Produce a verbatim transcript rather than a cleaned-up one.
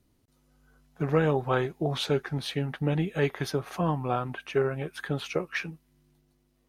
The railway also consumed many acres of farmland during its construction.